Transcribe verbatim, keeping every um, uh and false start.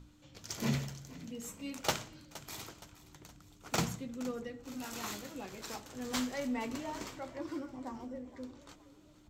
Biscuit বিস্কিটগুলো ওদের খুব লাগে, আমাদেরও লাগে। চপ এই ম্যাগি আর চপের মতো আমাদের একটু